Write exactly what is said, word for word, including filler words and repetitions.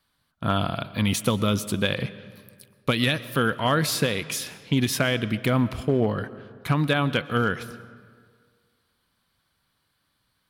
uh, and he still does today. But yet for our sakes, he decided to become poor, come down to earth,